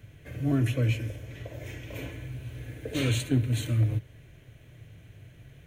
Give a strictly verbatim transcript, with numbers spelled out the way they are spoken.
More inflation. What a stupid son of a...